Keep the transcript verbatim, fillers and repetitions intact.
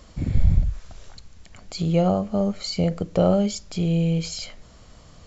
дьявол всегда здесь